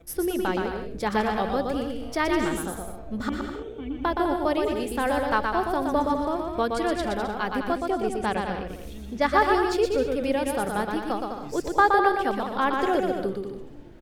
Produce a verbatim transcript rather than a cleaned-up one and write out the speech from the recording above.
ସୁମି ବାୟୁ ଯାହାର ଅବଧି ଚାରି ମାସ ପାଗ ଉପରେ ବିଶାଳ ତାପ ସମ୍ବହକ ବଜ୍ରଝଡ଼ ଆଧିପତ୍ୟ ବିସ୍ତାର କରେ, ଯାହା ହେଉଛି ପୃଥିବୀର ସର୍ବାଧିକ ଉତ୍ପାଦନକ୍ଷମ ଆର୍ଦ୍ର ଋତୁ।